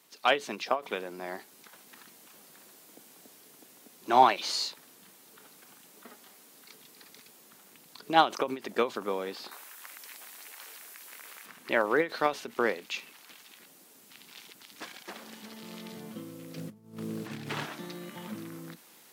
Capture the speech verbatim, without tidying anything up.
It's ice and chocolate in there. Nice. Now let's go meet the Gopher Boys. They are right across the bridge.